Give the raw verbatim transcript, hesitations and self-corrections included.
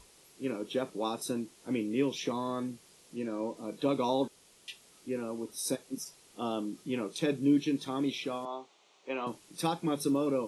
you know, Jeff Watson, I mean, Neil Schon, you know, uh, Doug Aldrich, you know, with Saints, um, you know, Ted Nugent, Tommy Shaw, you know, Taka Matsumoto,